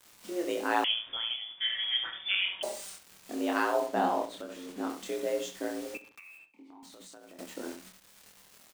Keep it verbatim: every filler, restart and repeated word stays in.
to the Isle and the Isle of Bells, which is not two days' journey, is also subject to it.